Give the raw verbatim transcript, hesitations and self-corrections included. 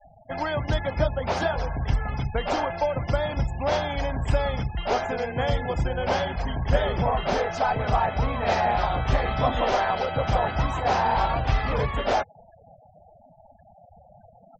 Real nigga cause they jealous. They do it for the famous grain, insane. What's in the name, what's in the name, P K? Punk bitch, how you like me now? Can't fuck around with the funky style. Get it together.